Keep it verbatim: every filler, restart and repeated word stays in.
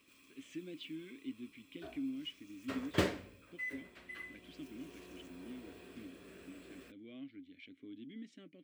C'est Mathieu et depuis quelques mois je fais des vidéos sur pourquoi bah, tout simplement parce que j'aime bien, vous commencez à le savoir, je le dis à chaque fois au début, mais c'est important.